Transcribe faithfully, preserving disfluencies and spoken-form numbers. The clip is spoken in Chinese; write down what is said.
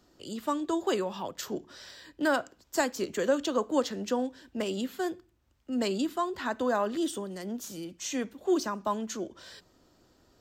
一方都会有好处。那在解决的这个过程中，每一份每一方他都要力所能及去互相帮助。